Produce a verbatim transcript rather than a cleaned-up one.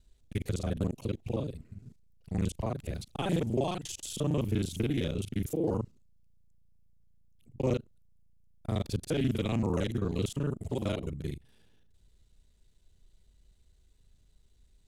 because I don't click play on his podcast. I have watched some of his videos before, but uh, to tell you that I'm a regular listener, well, that would be